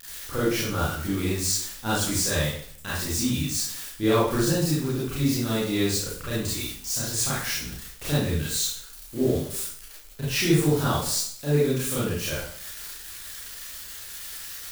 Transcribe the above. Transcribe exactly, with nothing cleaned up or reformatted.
Approach a man who is, as we say, at his ease. We are presented with the pleasing ideas of plenty, satisfaction, cleanliness, warmth, a cheerful house, elegant furniture,